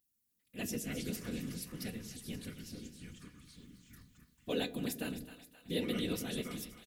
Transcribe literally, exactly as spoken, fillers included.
Gracias a ellos podemos escuchar el siguiente episodio. Hola, ¿cómo están? Bienvenidos al X.